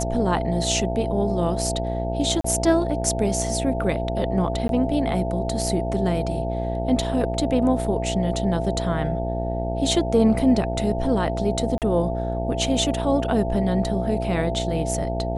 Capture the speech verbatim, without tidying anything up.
Edward's politeness should be all lost, he should still express his regret at not having been able to suit the lady, and hope to be more fortunate another time. He should then conduct her politely to the door, which he should hold open until her carriage leaves it.